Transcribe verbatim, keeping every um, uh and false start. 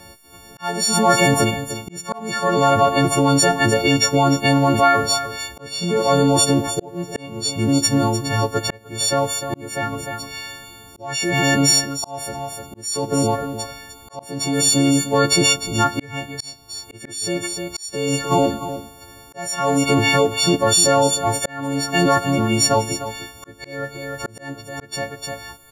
This is what entity is probably for the about influenza and the H one N one virus. Here are the most important things you need to know to help protect yourself and your family. Wash your hands often with soap and water. Cough into your sleeve or a tissue, not your hands. If you're sick, stay home. That's how we can help keep ourselves, our families, and our communities healthy. Prepare, prevent, protect, protect.